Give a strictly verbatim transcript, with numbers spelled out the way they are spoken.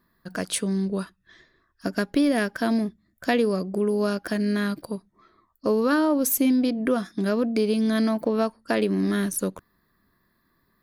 akacungwa. Akapiira akamu kali waggulu w'akannaako. Obubaawo busimbiddwa nga buddiringana okuva ku kali mu maaso.